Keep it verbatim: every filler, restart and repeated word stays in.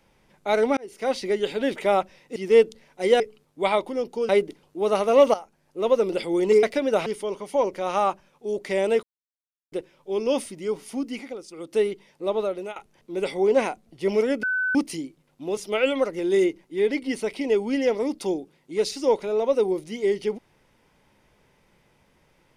arrimaha iskaashiga iyo xiriirka jideed ayaa waxa kulankooda ahayd wada hadallada labada madaxweyne ka mid ah foolka foolka ahaa uu keenay oo loo fidiyo fuudii ka kala socotay labada dhinac madaxweynaha jamhuuriyadda Djibouti Ismaaciil Umar Gelle iyo dhigiisa Kenya William Ruto iyo sidoo kale labada wafdi ee